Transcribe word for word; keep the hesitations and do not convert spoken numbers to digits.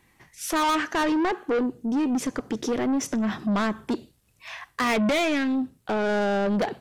Salah kalimat pun dia bisa kepikirannya setengah mati. Ada yang nggak uh,